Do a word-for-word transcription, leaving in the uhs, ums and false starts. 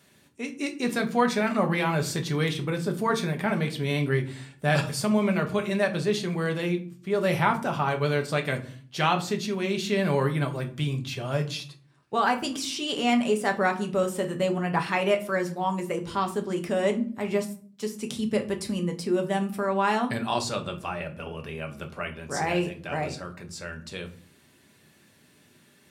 It, it, it's unfortunate. I don't know Rihanna's situation, but it's unfortunate. It kind of makes me angry that some women are put in that position where they feel they have to hide, whether it's like a job situation or, you know, like being judged. Well, I think she and A$AP Rocky both said that they wanted to hide it for as long as they possibly could. I just just to keep it between the two of them for a while. And also the viability of the pregnancy. Right, I think that right. was her concern too.